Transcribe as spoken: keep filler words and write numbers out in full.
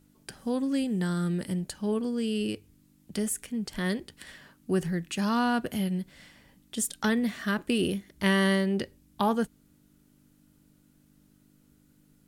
totally numb and totally discontent with her job and just unhappy, and all the